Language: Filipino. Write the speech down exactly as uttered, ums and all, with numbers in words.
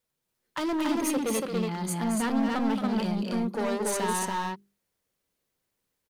Alam mo dito sa Pilipinas, ang daming pamahiin tungkol sa